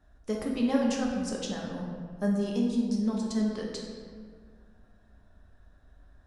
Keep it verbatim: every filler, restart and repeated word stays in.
There could be no entrapping such an animal, and the Indian did not attempt it.